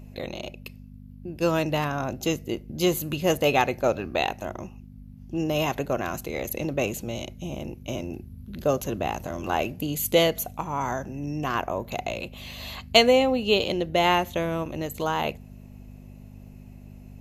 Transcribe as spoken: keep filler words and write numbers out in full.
their neck, going down just just because they got to go to the bathroom. And they have to go downstairs in the basement and and go to the bathroom. Like, these steps are not okay. And then we get in the bathroom and it's like,